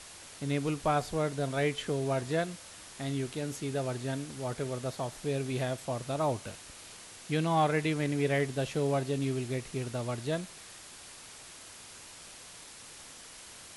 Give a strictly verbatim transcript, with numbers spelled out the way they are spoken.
enable password, then write show version, and you can see the version whatever the software we have for the router. You know already when we write the show version, you will get here the version.